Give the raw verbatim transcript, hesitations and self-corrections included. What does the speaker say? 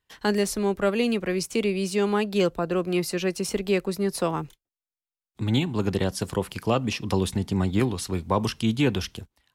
а для самоуправления провести ревизию могил. Подробнее в сюжете Сергея Кузнецова. Мне, благодаря оцифровке кладбищ, удалось найти могилу своих бабушки и дедушки.